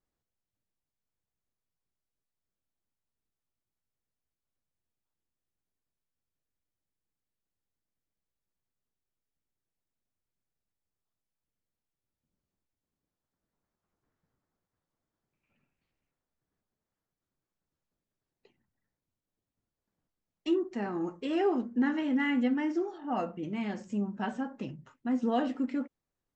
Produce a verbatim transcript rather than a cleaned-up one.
Então, eu, na verdade, é mais um hobby, né? Assim, um passatempo. Mas lógico que eu